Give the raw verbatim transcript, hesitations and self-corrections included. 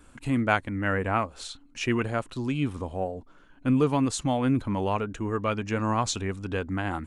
came back and married Alice, she would have to leave the Hall and live on the small income allotted to her by the generosity of the dead man.